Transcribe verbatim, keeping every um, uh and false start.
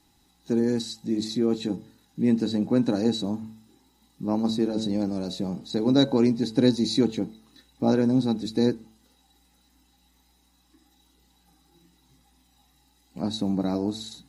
tres dieciocho. Mientras se encuentra eso, vamos a ir al Señor en oración. Segunda de Corintios tres dieciocho. Padre, venimos ante usted asombrados